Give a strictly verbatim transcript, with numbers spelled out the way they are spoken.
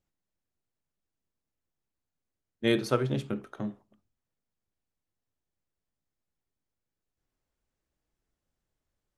Nee, das habe ich nicht mitbekommen.